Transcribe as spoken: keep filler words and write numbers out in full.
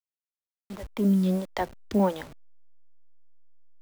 да ты меня не так понял